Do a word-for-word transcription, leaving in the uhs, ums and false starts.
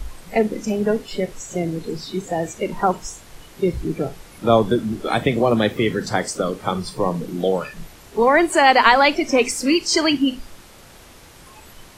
And potato chip sandwiches, she says, it helps if you drunk. No, the, I think one of my favorite texts, though, comes from Lauren. Lauren said, I like to take sweet chili heat